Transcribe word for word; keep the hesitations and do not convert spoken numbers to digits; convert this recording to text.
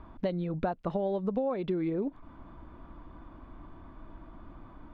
Then you bet the whole of the boy, do you?